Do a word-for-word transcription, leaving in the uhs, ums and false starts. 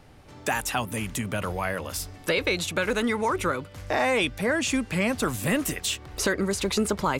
That's how they do better wireless. They've aged better than your wardrobe. Hey, Parachute pants are vintage. Certain restrictions apply.